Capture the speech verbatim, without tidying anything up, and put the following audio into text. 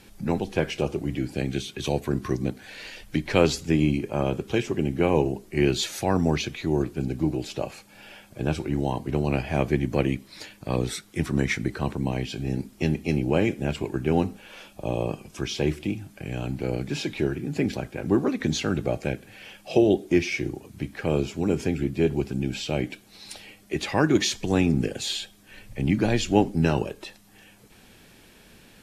normal tech stuff that we do things is, is all for improvement, because the uh, the place we're going to go is far more secure than the Google stuff. And that's what we want. We don't want to have anybody's uh, information be compromised in, in, in any way. And that's what we're doing uh, for safety and uh, just security and things like that. We're really concerned about that whole issue because one of the things we did with the new site, it's hard to explain this, and you guys won't know it.